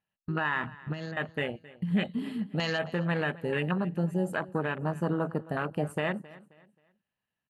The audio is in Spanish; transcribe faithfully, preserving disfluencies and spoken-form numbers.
Va, me late. Me late, me late. Déjame entonces apurarme a hacer lo que tengo que hacer.